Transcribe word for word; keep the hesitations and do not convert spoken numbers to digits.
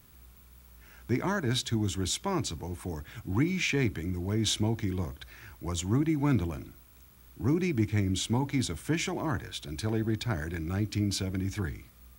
The artist who was responsible for reshaping the way Smokey looked was Rudy Wendelin. Rudy became Smokey's official artist until he retired in nineteen seventy-three.